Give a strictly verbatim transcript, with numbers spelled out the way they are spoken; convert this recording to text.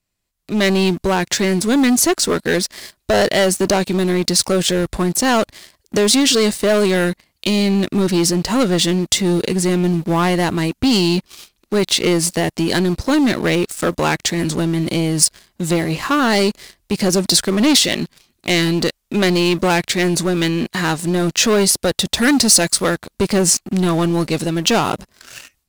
many black trans women sex workers, but as the documentary Disclosure points out, there's usually a failure in movies and television to examine why that might be, which is that the unemployment rate for black trans women is very high because of discrimination, and many black trans women have no choice but to turn to sex work because no one will give them a job.